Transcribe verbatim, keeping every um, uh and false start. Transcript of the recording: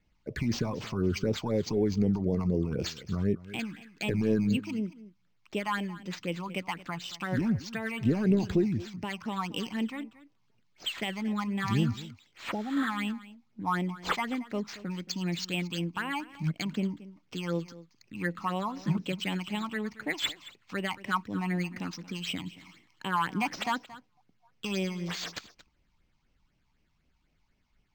a piece out first. That's why it's always number one on the list, right? And, and, and then you can get on the schedule, get that fresh start yeah. started. Yeah, no, please. By calling eight hundred, seven one nine, seven nine one seven. Folks from the team are standing by and can field your calls and get you on the calendar with Chris for that complimentary consultation. Uh, next up is